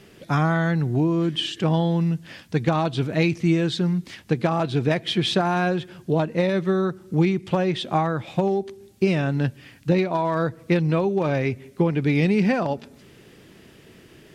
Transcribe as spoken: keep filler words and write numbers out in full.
Iron, wood, stone, the gods of atheism, the gods of exercise, whatever we place our hope in, they are in no way going to be any help